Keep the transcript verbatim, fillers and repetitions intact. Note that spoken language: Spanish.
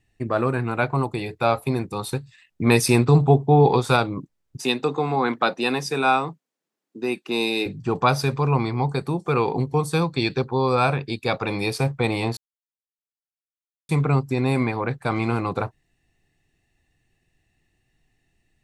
mis valores, no era con lo que yo estaba afín, entonces me siento un poco, o sea, siento como empatía en ese lado de que yo pasé por lo mismo que tú, pero un consejo que yo te puedo dar y que aprendí esa experiencia siempre nos tiene mejores caminos en otras